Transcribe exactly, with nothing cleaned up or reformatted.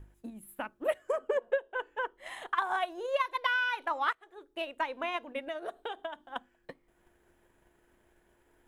อีสัตว์เออเยี่ยก็ได้แต่ว่าคือเกรงใจแม่กูนิดนึง